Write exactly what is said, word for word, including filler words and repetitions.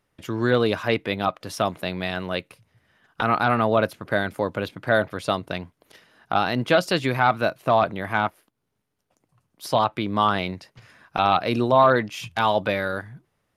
it's really hyping up to something, man. Like, I don't I don't know what it's preparing for, but it's preparing for something. Uh, and just as you have that thought in your half sloppy mind, uh, a large owlbear